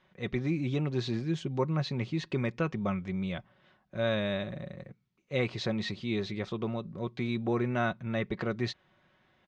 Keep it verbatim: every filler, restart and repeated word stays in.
επειδή γίνονται συζητήσεις ότι μπορεί να συνεχίσει και μετά την πανδημία. Ε, έχεις ανησυχίες για αυτό το ότι μπορεί να, να επικρατήσει